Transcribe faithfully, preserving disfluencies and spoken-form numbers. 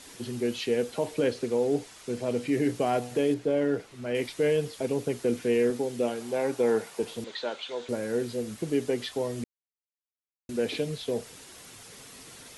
in good shape. Tough place to go. We've had a few bad days there. In my experience, I don't think they'll fear going down there. They're, they're some exceptional players and could be a big scoring condition. So